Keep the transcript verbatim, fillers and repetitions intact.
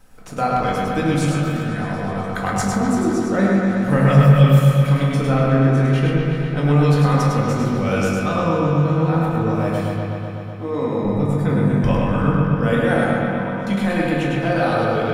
to that place. But then there's just, you know, consequences, right, of coming to that realization. And one of those consequences was, oh, no afterlife. Oh, that's kind of a bummer, right? Yeah. You kind of get your head out of it.